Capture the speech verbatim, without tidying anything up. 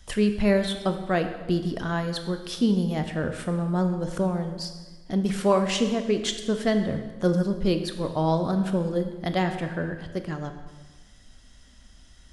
Three pairs of bright, beady eyes were keening at her from among the thorns, and before she had reached the fender, the little pigs were all unfolded and after her at the gallop.